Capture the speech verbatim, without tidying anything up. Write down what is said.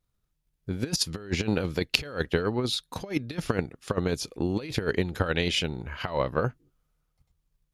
This version of the character was quite different from its later incarnation, however.